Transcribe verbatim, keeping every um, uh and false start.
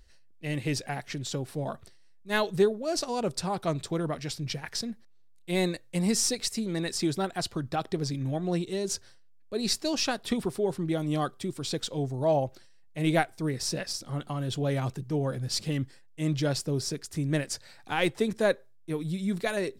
and his actions so far. Now, there was a lot of talk on Twitter about Justin Jackson, and in his sixteen minutes, he was not as productive as he normally is, but he still shot two for four from beyond the arc, two for six overall, and he got three assists on, on his way out the door in this game in just those sixteen minutes. I think that, you know, you, you've got to